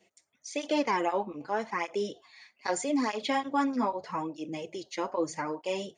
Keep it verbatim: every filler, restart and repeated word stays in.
司機大佬唔該快啲，頭先喺將軍澳唐賢里跌咗部手機，